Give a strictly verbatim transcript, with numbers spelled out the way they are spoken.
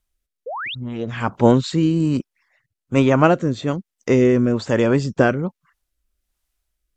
En Japón sí me llama la atención, eh, me gustaría visitarlo.